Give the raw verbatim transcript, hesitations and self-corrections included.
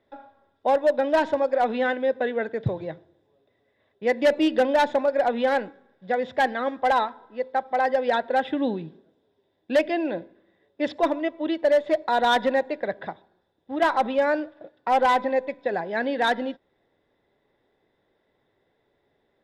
और वो गंगा समग्र अभियान में परिवर्तित हो गया। यद्यपि गंगा समग्र अभियान जब इसका नाम पड़ा, ये तब पड़ा जब यात्रा शुरू हुई, लेकिन इसको हमने पूरी तरह से अराजनैतिक रखा। पूरा अभियान अराजनैतिक चला, यानी राजनीति